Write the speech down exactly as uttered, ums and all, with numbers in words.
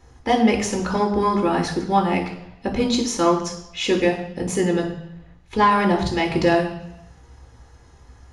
Then mix some cold boiled rice with one egg, a pinch of salt, sugar and cinnamon. Flour enough to make a dough.